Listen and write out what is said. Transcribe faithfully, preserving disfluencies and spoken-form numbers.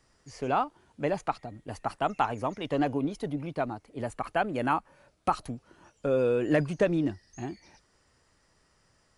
cela, mais l'aspartame. L'aspartame, par exemple, est un agoniste du glutamate. Et l'aspartame, il y en a partout. Euh, la glutamine, hein,